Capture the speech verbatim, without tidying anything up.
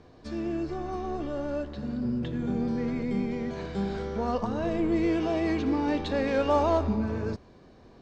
Is all attend to me while I relate my tale of misery.